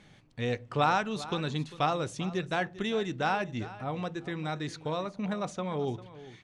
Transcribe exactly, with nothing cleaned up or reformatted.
É, claros quando a gente fala assim de dar prioridade a uma determinada escola com relação a outra.